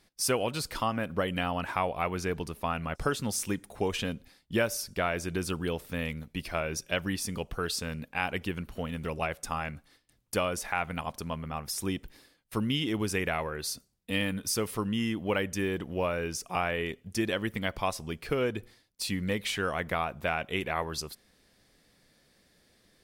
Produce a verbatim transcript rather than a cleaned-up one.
So I'll just comment right now on how I was able to find my personal sleep quotient. Yes, guys, it is a real thing because every single person at a given point in their lifetime does have an optimum amount of sleep. For me, it was eight hours. And so for me, what I did was I did everything I possibly could to make sure I got that eight hours of